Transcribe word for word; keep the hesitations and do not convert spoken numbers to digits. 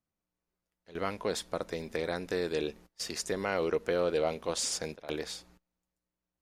El banco es parte integrante del Sistema Europeo de Bancos Centrales.